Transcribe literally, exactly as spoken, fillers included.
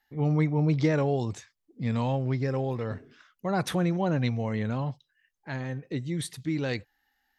when we when we get old, you know, we get older, we're not twenty-one anymore, you know, and it used to be like